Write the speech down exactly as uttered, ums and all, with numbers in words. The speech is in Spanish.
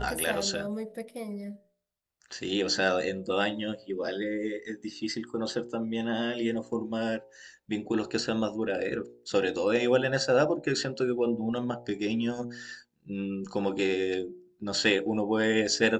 Ah, claro, o sea, Estando muy pequeña. sí, o sea, en dos años igual es, es difícil conocer también a alguien o formar vínculos que sean más duraderos. Sobre todo igual en esa edad porque siento que cuando uno es más pequeño, mm, como que, no sé, uno puede ser